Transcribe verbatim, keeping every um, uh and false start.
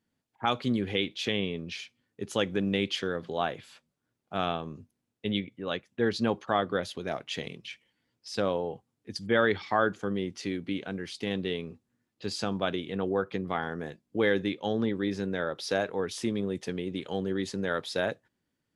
how can you hate change? It's like the nature of life. Um, and you like, there's no progress without change. So it's very hard for me to be understanding to somebody in a work environment where the only reason they're upset, or seemingly to me, the only reason they're upset